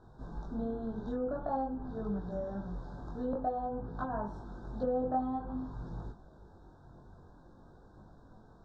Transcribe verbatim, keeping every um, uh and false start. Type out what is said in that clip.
มีอยู่ก็เป็นอยู่เหมือนเดิม we เป็น us they เป็น